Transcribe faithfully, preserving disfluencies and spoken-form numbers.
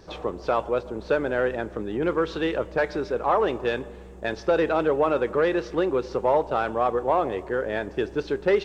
From Southwestern Seminary and from the University of Texas at Arlington, and studied under one of the greatest linguists of all time, Robert Longacre, and his dissertation